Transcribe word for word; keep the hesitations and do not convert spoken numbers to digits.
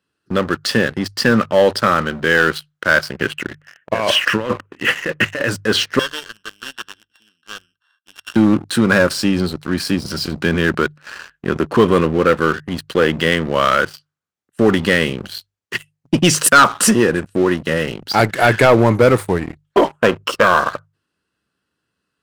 number ten. He's ten all time in Bears passing history. Oh. As, struggle, as, as struggle two two and a half seasons or three seasons since he's been here, but you know the equivalent of whatever he's played game wise, forty games. He's top ten in forty games. I I got one better for you. Oh my God.